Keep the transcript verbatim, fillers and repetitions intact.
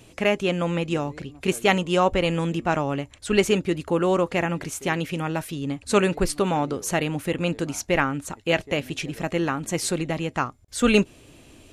creti e non mediocri, cristiani di opere e non di parole, sull'esempio di coloro che erano cristiani fino alla fine. Solo in questo modo saremo fermento di speranza e artefici di fratellanza e solidarietà. Sull'importanza